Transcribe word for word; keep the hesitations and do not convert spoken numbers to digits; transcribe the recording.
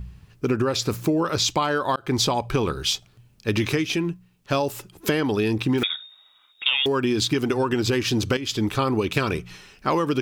that address the four Aspire Arkansas pillars: education, health, family, and community. Authority is given to organizations based in Conway County. However, the